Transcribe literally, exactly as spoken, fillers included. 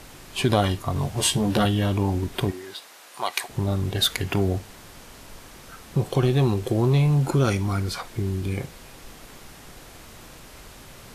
主題歌の星のダイアローグという、まあ、曲なんですけど、もうこれでもごねんぐらい前の作品で、